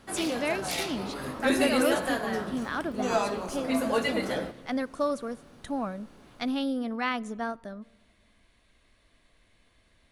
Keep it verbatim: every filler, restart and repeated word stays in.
It seemed very strange. From the most people who came out of the house with pale skin, and their clothes were torn and hanging in rags about them.